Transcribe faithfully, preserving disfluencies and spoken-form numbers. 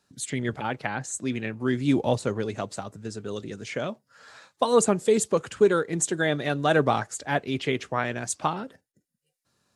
stream your podcasts, leaving a review also really helps out the visibility of the show. Follow us on Facebook, Twitter, Instagram, and Letterboxd at H H Y N S Pod.